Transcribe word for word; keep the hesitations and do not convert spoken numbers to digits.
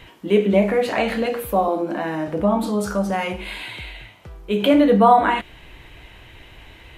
liplekkers eigenlijk van uh, de balm, zoals ik al zei. Ik kende de balm eigenlijk